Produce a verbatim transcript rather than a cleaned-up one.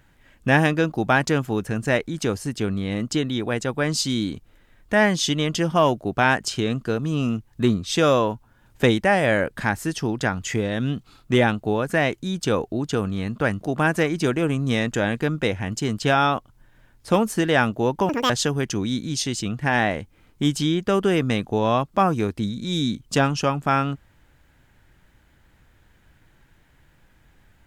南韩跟古巴政府曾在一九四九年建立外交关系，但十年之后，古巴前革命领袖斐戴尔·卡斯楚掌权，两国在一九五九年断。古巴在一九六零年转而跟北韩建交，从此两国共同的社会主义意识形态，以及都对美国抱有敌意，将双方